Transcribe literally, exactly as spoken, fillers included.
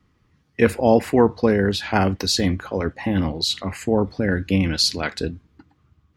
If all four players have the same color panels, a four-player game is selected.